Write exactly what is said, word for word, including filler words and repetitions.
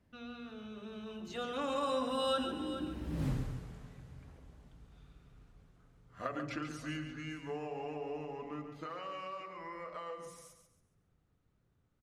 هر کسی دیوانه تر از